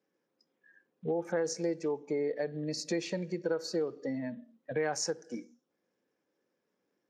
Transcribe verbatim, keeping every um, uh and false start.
वो फैसले जो कि एडमिनिस्ट्रेशन की तरफ से होते हैं, रियासत की,